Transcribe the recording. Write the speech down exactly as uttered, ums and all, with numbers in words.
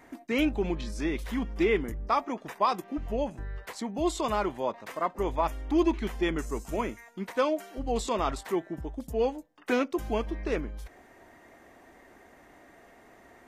Tem como dizer que o Temer está preocupado com o povo. Se o Bolsonaro vota para aprovar tudo que o Temer propõe, então o Bolsonaro se preocupa com o povo tanto quanto o Temer.